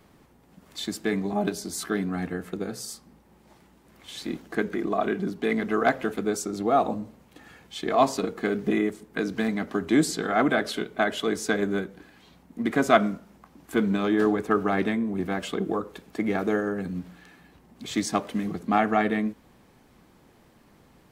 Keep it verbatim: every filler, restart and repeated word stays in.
She's being lauded as a screenwriter for this. She could be lauded as being a director for this as well. She also could be as being a producer. I would actually actually say that because I'm familiar with her writing, we've actually worked together and she's helped me with my writing.